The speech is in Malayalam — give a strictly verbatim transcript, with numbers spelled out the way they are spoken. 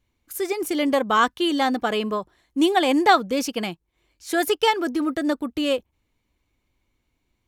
ഓക്സിജൻ സിലിണ്ടർ ബാക്കിയില്ലാന്ന് പറയുമ്പോ നിങ്ങൾ എന്താ ഉദ്ദേശിക്കണേ? ശ്വസിക്കാൻ ബുദ്ധിമുട്ടുന്ന കുട്ടിയെ